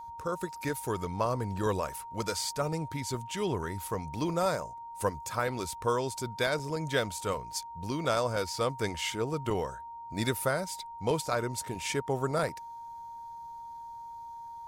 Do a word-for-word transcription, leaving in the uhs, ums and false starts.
Perfect gift for the mom in your life with a stunning piece of jewelry from Blue Nile. From timeless pearls to dazzling gemstones, Blue Nile has something she'll adore. Need it fast? Most items can ship overnight.